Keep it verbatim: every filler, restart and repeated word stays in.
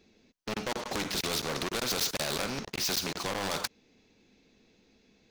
Un cop cuites les verdures es pelen i s'esmicola la carn.